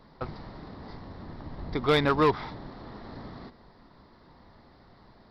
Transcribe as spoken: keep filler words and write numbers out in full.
to go in the roof.